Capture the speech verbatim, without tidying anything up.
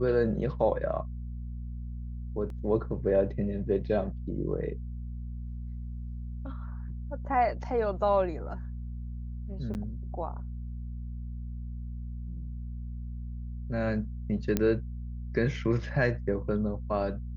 为了你好呀，我我可不要天天被这样 P U A。太太有道理了，真是苦瓜。嗯，那你觉得跟蔬菜结婚的话，